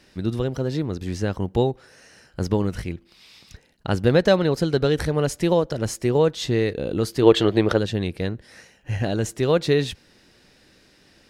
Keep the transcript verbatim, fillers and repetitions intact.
תלמדו דברים חדשים, אז בשביל זה אנחנו פה, אז בואו נתחיל. אז באמת היום אני רוצה לדבר איתכם על הסתירות, על הסתירות ש... לא סתירות שנותנים אחד לשני, כן? על הסתירות שיש